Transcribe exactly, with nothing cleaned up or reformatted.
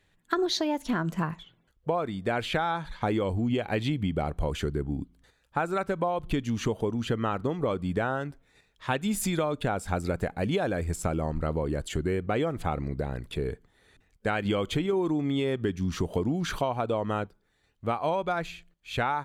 اما شاید کمتر. باری در شهر هیاهوی عجیبی برپا شده بود. حضرت باب که جوش و خروش مردم را دیدند، حدیثی را که از حضرت علی علیه السلام روایت شده بیان فرمودند که دریاچه ارومیه به جوش و خروش خواهد آمد و آبش شهر